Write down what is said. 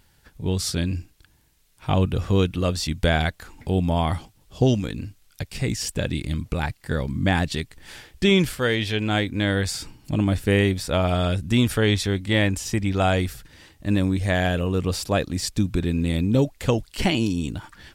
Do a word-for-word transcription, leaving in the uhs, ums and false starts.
Wilson, How the Hood Loves You Back, Omar Holman, A Case Study in Black Girl Magic, Dean Fraser, Night Nurse, one of my faves, uh, Dean Fraser again, City Life, and then we had a little Slightly Stoopid in there, No Cocaine,